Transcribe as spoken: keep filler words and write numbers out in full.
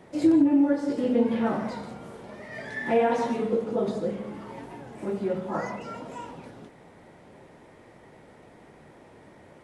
Too numerous to even count. I ask you to look closely with your heart.